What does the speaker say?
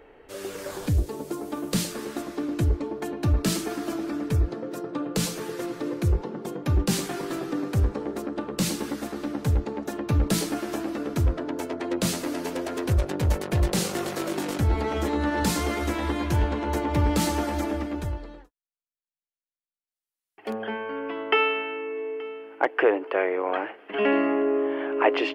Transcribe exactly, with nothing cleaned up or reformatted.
I couldn't tell you why. I just